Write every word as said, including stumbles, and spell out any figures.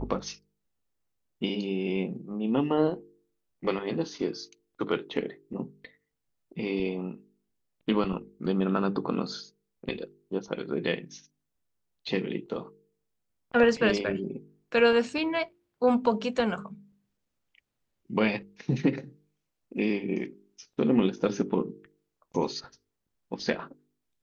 ocuparse. Eh, mi mamá, bueno, ella sí es súper chévere, ¿no? Eh, y bueno, de mi hermana tú conoces, ella, ya sabes, ella es chévere y todo. A ver, espera, espera. Eh, Pero define un poquito enojo. bueno, eh, suele molestarse por cosas. O sea,